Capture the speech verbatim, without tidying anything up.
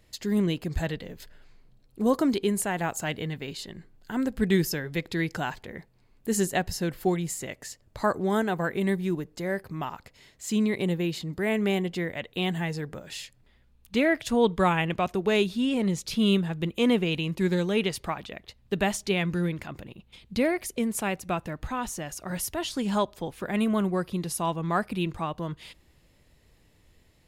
extremely competitive. Welcome to Inside Outside Innovation. I'm the producer, Victory Clafter. This is episode forty-six, part one of our interview with Derek Mock, Senior Innovation Brand Manager at Anheuser-Busch. Derek told Brian about the way he and his team have been innovating through their latest project, the Best Damn Brewing Company. Derek's insights about their process are especially helpful for anyone working to solve a marketing problem